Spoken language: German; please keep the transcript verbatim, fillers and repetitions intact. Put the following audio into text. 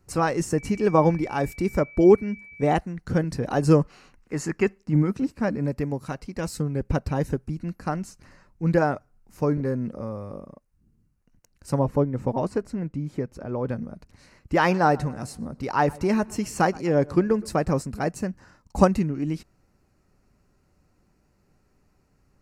zwar ist der Titel, warum die AfD verboten werden könnte. Also es gibt die Möglichkeit in der Demokratie, dass du eine Partei verbieten kannst unter folgenden, äh, sagen wir, folgende Voraussetzungen, die ich jetzt erläutern werde. Die Einleitung erstmal. Die AfD hat sich seit ihrer Gründung zweitausenddreizehn kontinuierlich